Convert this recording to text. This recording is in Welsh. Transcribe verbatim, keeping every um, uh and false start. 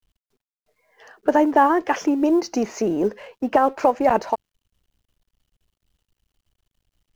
Byddai'n dda gallu mynd dydd Sul i gael profiad ho-